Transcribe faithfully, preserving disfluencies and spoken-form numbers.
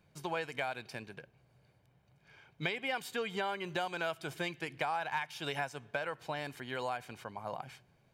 is the way that God intended it. Maybe I'm still young and dumb enough to think that God actually has a better plan for your life and for my life.